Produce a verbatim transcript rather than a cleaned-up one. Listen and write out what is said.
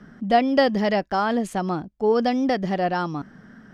ದಂಡಧರ ಕಾಲಸಮ ಕೋದಂಡಧರ Rama